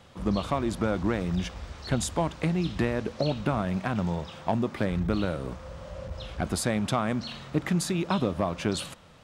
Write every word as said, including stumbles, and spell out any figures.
The Michalisberg Range can spot any dead or dying animal on the plain below. At the same time, it can see other vultures